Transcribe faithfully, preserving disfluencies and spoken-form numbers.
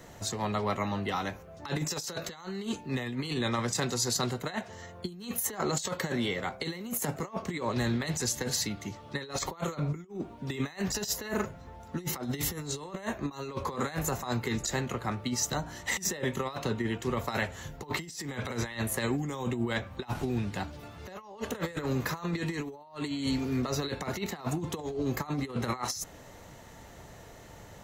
la seconda guerra mondiale. A diciassette anni, nel millenovecentosessantatré, inizia la sua carriera e la inizia proprio nel Manchester City. Nella squadra blu di Manchester lui fa il difensore, ma all'occorrenza fa anche il centrocampista e si è ritrovato addirittura a fare pochissime presenze, una o due, la punta. Però oltre ad avere un cambio di ruoli in base alle partite ha avuto un cambio drastico.